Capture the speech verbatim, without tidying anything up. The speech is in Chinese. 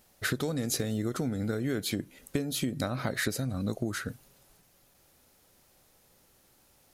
是多年前一个著名的越剧编剧南海十三郎的故事。